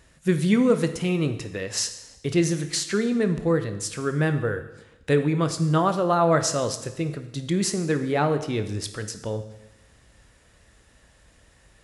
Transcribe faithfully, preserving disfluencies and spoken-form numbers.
The view of attaining to this, it is of extreme importance to remember that we must not allow ourselves to think of deducing the reality of this principle